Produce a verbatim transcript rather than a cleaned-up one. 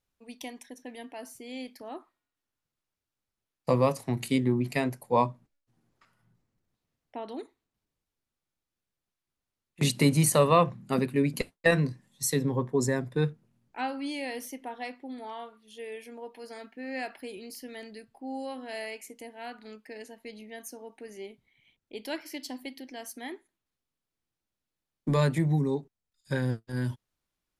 Week-end très très bien passé, et toi? Ça va, tranquille, le week-end, quoi. Pardon? Je t'ai dit, ça va, avec le week-end, j'essaie de me reposer un peu. Ah oui, euh, c'est pareil pour moi. Je, je me repose un peu après une semaine de cours, euh, et cetera. Donc euh, ça fait du bien de se reposer. Et toi, qu'est-ce que tu as fait toute la semaine? Bah, du boulot. Euh,